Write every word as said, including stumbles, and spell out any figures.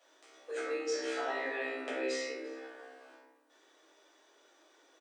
With wings of fire I embrace you.